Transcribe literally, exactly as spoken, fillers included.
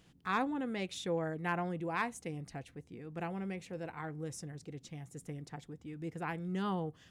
I want to make sure not only do I stay in touch with you, but I want to make sure that our listeners get a chance to stay in touch with you, because I know